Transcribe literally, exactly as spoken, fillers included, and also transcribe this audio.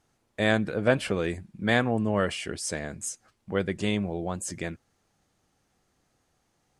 And, eventually, man will nourish your sands, where the game will once again